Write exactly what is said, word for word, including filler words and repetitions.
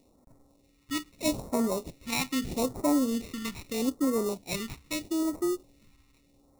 Gibt es von Experten Schätzungen, wie viele Stunden wir noch einsprechen müssen?